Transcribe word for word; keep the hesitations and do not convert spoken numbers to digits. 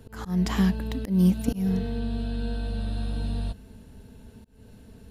contact beneath you.